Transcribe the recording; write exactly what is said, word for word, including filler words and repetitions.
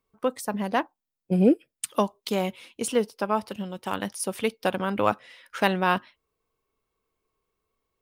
brukssamhälle. Mm. Och eh, i slutet av artonhundratalet så flyttade man då själva